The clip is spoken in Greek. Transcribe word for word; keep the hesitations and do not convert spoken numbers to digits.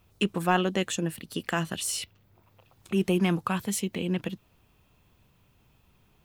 υποβάλλονται εξωνεφρική κάθαρση. Είτε είναι αιμοκάθαρση, είτε είναι περι...